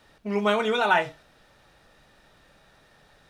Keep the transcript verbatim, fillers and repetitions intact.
มึงรู้ไหมวันนี้วันอะไร